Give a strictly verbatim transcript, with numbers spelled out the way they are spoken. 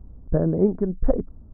pen, ink, and paper.